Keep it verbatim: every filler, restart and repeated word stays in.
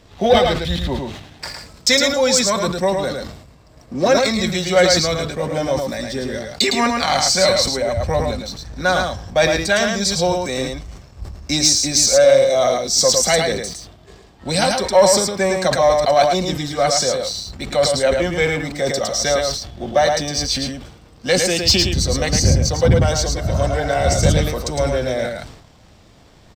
Who are the people? Tinubu is not the problem. One individual is not the problem of Nigeria. Even ourselves, we have problems. Now, by the time this whole thing is, is uh, uh, subsided, we have to also think about our individual selves, because we have been very wicked to ourselves. We buy things cheap. Let's say cheap to some extent. Somebody buys something for one hundred naira, sell it for two hundred naira.